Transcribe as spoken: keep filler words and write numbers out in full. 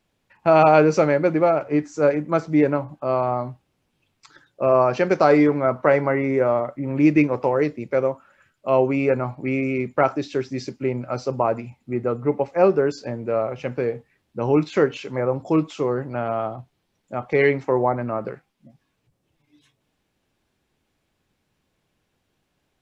Uh, sa member, di ba? It's uh, it must be ano, uh, uh, syempre tayo yung uh, primary uh, yung leading authority, pero uh, we ano, we practice church discipline as a body with a group of elders, and uh, syempre the whole church mayroong culture na uh, caring for one another.